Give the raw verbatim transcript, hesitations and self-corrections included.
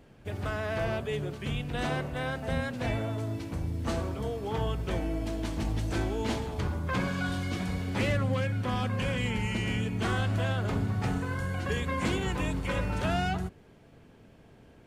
Can my baby be na na na na? No one knows. And when my day na na begin to get tough,